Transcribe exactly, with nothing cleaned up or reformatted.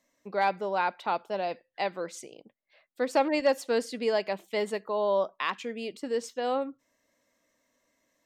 grab the laptop that I've ever seen. For somebody that's supposed to be like a physical attribute to this film,